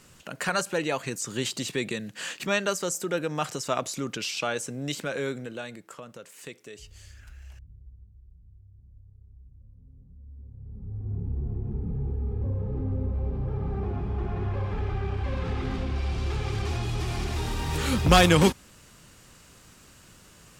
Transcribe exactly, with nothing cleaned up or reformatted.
Dann kann das Battle ja auch jetzt richtig beginnen. Ich meine, das, was du da gemacht hast, war absolute Scheiße. Nicht mal irgendeine Line gekontert. Fick dich. Meine Hook.